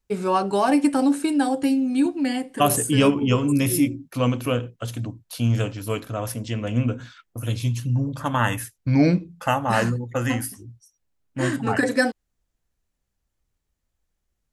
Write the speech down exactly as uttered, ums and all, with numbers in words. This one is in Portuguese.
Agora que tá no final, tem mil Nossa, metros. e Eu eu, e não eu consigo. nesse quilômetro, acho que do quinze ao dezoito, que eu tava sentindo ainda, eu falei, gente, nunca mais, nunca mais eu vou fazer isso. Nunca Nunca mais. diga